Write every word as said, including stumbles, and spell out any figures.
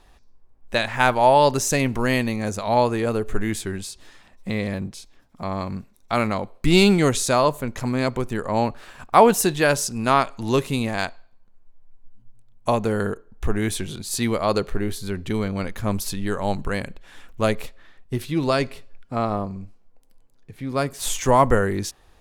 that have all the same branding as all the other producers. And um, I don't know, being yourself and coming up with your own. I would suggest not looking at other producers and see what other producers are doing when it comes to your own brand. Like if you like, um, if you like strawberries,